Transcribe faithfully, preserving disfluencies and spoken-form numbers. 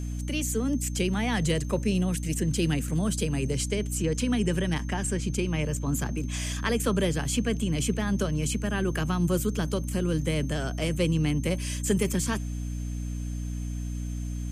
Ștri sunt cei mai ageri, copiii noștri sunt cei mai frumoși, cei mai deștepți, cei mai devreme acasă și cei mai responsabili. Alex Obreja, și pe tine, și pe Antonie, și pe Raluca v-am văzut la tot felul de, de evenimente. Sunteți așa